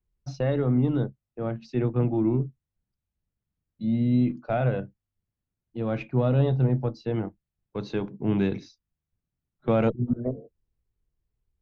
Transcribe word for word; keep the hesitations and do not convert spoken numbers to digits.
sério, a mina, eu acho que seria o canguru. E, cara, eu acho que o aranha também pode ser, meu. Pode ser um deles. Porque o aranha,